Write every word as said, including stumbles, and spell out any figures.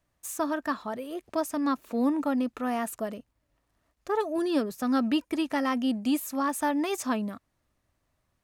सहरका हरेक पसलमा फोन गर्ने प्रयास गरेँ तर उनीहरूसँग बिक्रीका लागि डिसवासर नै छैन।